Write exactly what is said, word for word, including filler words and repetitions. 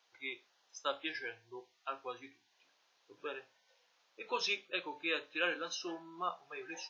che sta piacendo a quasi tutti, va bene? E così ecco che a tirare la somma, o meglio le